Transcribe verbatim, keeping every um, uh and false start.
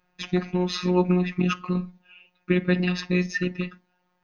Усмехнулся злобная усмешка, приподняв свои цепи.